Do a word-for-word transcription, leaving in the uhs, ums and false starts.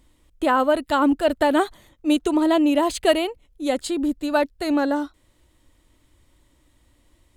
त्यावर काम करताना मी तुम्हाला निराश करेन याची भीती वाटते मला.